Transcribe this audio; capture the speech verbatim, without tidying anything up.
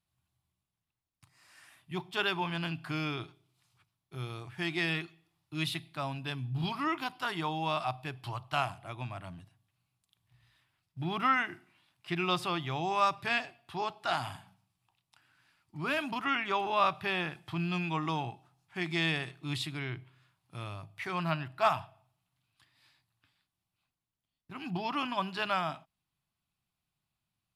육 절에 보면은 그 회개 의식 가운데 물을 갖다 여호와 앞에 부었다라고 말합니다. 물을 길러서 여호와 앞에 부었다. 왜 물을 여호와 앞에 붓는 걸로 회개 의식을 어, 표현할까? 그럼 물은 언제나